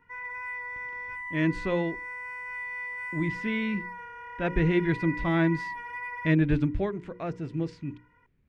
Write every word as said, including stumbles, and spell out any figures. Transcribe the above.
And so we see that behavior sometimes, and it is important for us as Muslims